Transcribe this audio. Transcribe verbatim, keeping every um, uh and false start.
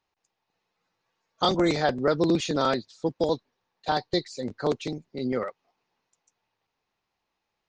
Hungary had revolutionized football tactics and coaching in Europe.